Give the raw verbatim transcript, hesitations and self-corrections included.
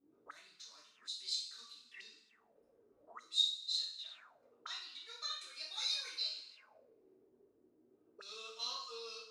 Right, like he was busy cooking too. Gross, said Taro. I need to do laundry. Am I irritated? Uh, uh, uh.